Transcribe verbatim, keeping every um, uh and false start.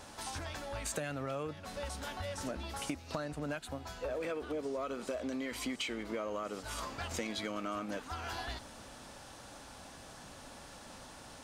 stay on the road, keep playing for the next one. Yeah, we have we have a lot of that in the near future. We've got a lot of things going on that